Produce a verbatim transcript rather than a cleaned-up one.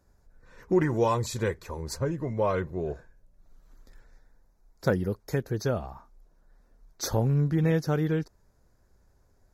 우리 왕실의 경사이고 말고. 자, 이렇게 되자 정빈의 자리를